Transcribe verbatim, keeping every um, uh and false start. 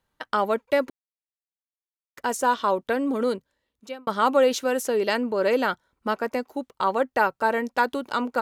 आवडटें पुस्तक आसा हांवठण म्हणून जें महाबळेश्वर सैलान बरयलां म्हाका तें खूब आवडटा कारण तातूंत आमकां